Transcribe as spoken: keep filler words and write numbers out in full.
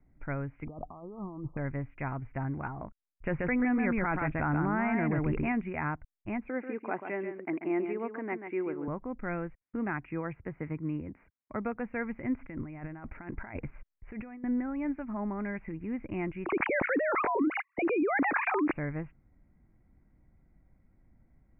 Pros to get all your home service jobs done well. Just bring them your project online or with the Angie app, answer a few questions, and Angie will connect you with local pros who match your specific needs, or book a service instantly at an upfront price. So join the millions of homeowners who use Angie to get your home service.